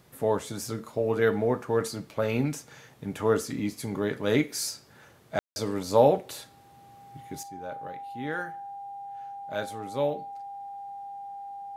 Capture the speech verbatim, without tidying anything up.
forces the cold air more towards the plains and towards the eastern Great Lakes. As a result, you can see that right here. As a result,